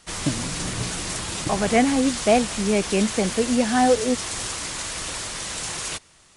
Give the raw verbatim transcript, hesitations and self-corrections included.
Og hvordan har I valgt de her genstande? For I har jo et